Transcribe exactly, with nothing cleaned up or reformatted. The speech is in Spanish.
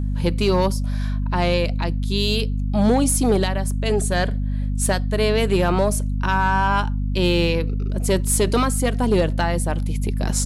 objetivos, eh, aquí, muy similar a Spencer, se atreve, digamos, a... Eh, se, se toma ciertas libertades artísticas.